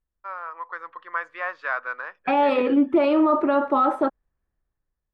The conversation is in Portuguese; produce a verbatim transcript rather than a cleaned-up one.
Ah, uma coisa um pouquinho mais viajada, né? É, ele tem uma proposta